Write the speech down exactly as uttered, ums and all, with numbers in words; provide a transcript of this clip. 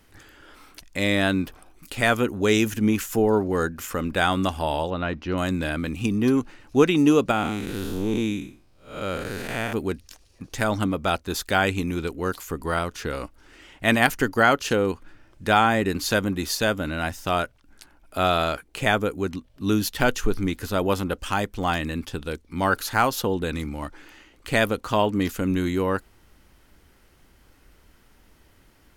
And Cavett waved me forward from down the hall, and I joined them. And he knew what he knew about me. Uh, Cavett would tell him about this guy he knew that worked for Groucho. And after Groucho died in seventy-seven, and I thought uh, Cavett would lose touch with me because I wasn't a pipeline into the Marx household anymore, Cavett called me from New York.